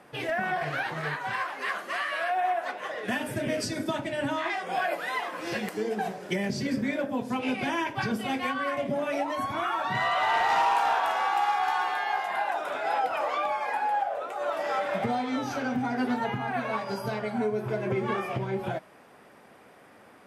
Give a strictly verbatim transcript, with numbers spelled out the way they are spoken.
That's the bitch you fucking at home? Yeah, she's beautiful from the back, just like every other boy in this club. Bro, you should have heard him in the parking lot deciding who was going to be whose boyfriend.